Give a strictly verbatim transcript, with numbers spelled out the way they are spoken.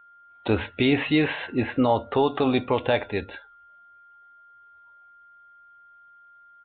The species is not totally protected.